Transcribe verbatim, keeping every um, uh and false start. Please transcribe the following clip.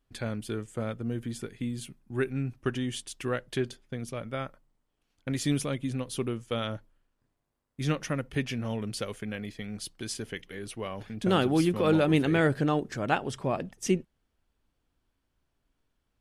in terms of uh, the movies that he's written, produced, directed, things like that. And he seems like he's not sort of uh, he's not trying to pigeonhole himself in anything specifically as well. In terms no, well, you've got. I mean, American Ultra. That was quite. See,